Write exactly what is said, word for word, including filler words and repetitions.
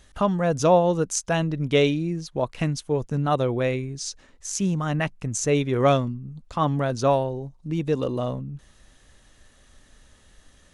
Comrades all that stand and gaze, walk henceforth in other ways. See my neck and save your own. Comrades all, leave ill alone.